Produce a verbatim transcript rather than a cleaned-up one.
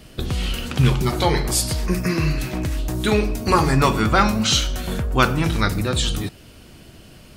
No, natomiast tu mamy nowy węż. Ładnie, tu nawet widać, że tu jest